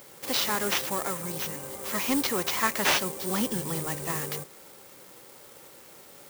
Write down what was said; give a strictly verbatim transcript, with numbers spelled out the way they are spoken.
The shadows for a reason. For him to attack us so blatantly like that.